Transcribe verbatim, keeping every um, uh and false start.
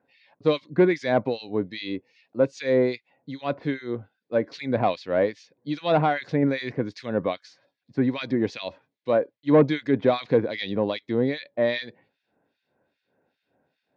So a good example would be, let's say you want to like clean the house, right? You don't want to hire a clean lady because it's two hundred bucks. So you want to do it yourself, but you won't do a good job because again, you don't like doing it. And